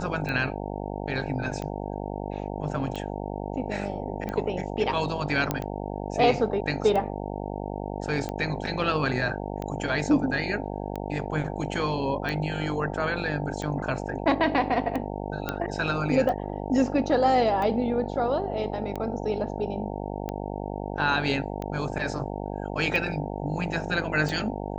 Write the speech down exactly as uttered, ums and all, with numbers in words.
se puede entrenar para ir al gimnasio. Me gusta mucho. Sí, te, es como, te inspira. Es para automotivarme. Sí, eso te inspira. Tengo, soy, tengo, tengo la dualidad. Escucho Eyes of the Tiger y después escucho I Knew You Were Trouble en versión hardstyle. esa, esa es la dualidad. Yo, yo escucho la de I Knew You Were Trouble eh, también cuando estoy en la spinning. Ah, bien, me gusta eso. Oye, Katherine, muy interesante la conversación.